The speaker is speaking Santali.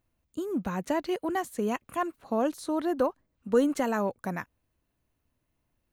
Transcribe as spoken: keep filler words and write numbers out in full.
ᱤᱧ ᱵᱟᱡᱟᱨ ᱨᱮ ᱚᱱᱟ ᱥᱮᱭᱟᱜ ᱠᱟᱱ ᱯᱷᱚᱞ ᱥᱳᱨ ᱨᱮᱫᱚ ᱵᱟᱹᱧ ᱪᱟᱞᱟᱣᱚᱜ ᱠᱟᱱᱟ ᱾